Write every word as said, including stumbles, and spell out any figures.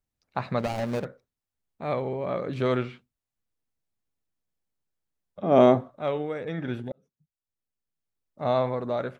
احمد عامر، او جورج، اه او انجلش بقى. اه برضه عارف.